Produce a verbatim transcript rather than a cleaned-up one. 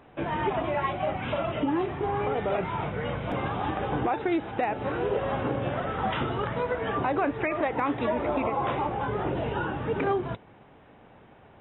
Watch where you step. I'm going straight for that donkey. He's the cutest. Let's go.